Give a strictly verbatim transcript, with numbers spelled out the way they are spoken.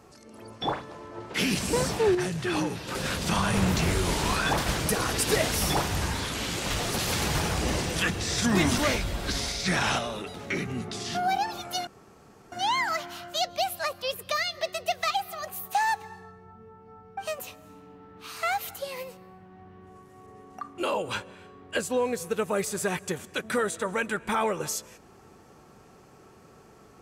Peace and hope find you. Dodge this! The truth shall end. What do we do now? The Abyss Lecter's gone, but the device won't stop. And Halfdan. No. As long as the device is active, the cursed are rendered powerless.